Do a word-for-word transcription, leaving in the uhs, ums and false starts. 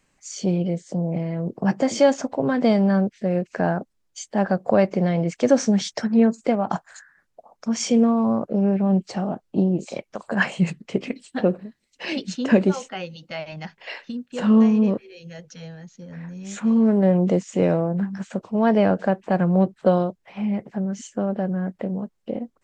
しいですね。私はそこまでなんというか、舌が肥えてないんですけど、その人によっては、あ、今年のウーロン茶はいいねとか言ってる人が品一人評し、会みたいな、品評会レそう、ベルになっちゃいますよね。そうなんですよ。なんかそこまで分かったらもっと、ね、楽しそうだなって思って。